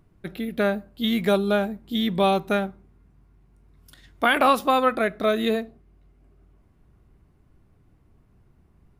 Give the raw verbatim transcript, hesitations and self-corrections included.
Circuit है, की गल है, की बात है। पैंठ हाउस पावर ट्रैक्टर है जी ये।